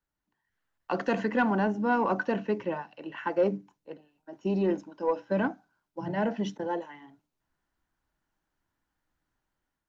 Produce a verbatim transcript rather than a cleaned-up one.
اكتر فكرة مناسبة واكتر فكرة الحاجات الماتيريالز متوفرة وهنعرف نشتغلها يعني.